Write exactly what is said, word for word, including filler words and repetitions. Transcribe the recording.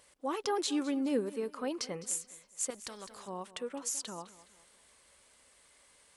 "Why don't you renew the acquaintance?" said Dólokhov to Rostov.